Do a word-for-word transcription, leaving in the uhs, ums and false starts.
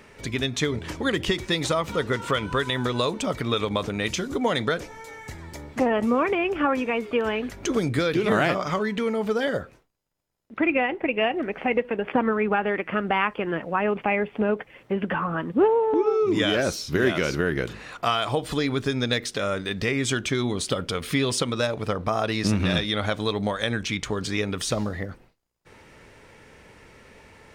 To get into, and we're going to kick things off with our good friend Brittany Merlot, talking a little Mother Nature. Good morning, Brett. Good morning. How are you guys doing? Doing good. Doing all right. How, how are you doing over there? Pretty good, pretty good. I'm excited for the summery weather to come back, and the wildfire smoke is gone. Woo! Woo! Yes, yes, very yes. good, very good. Uh, hopefully, within the next uh, days or two, we'll start to feel some of that with our bodies, mm-hmm. and uh, you know, have a little more energy towards the end of summer here.